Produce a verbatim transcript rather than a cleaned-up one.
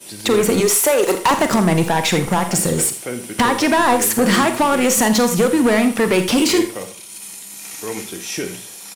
Toys that use safe and ethical manufacturing practices. Pack your bags with high-quality essentials you'll be wearing for vacation. Barometer should